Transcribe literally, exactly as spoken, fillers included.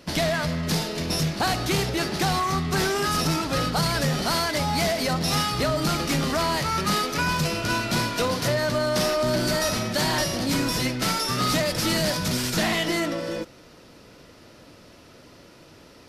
Yeah, I keep your gold boots moving, honey, honey, yeah, you're, you're looking right. Don't ever let that music catch you standing.